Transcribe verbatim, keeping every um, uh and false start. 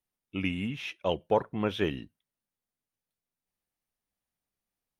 Li ix el porc mesell.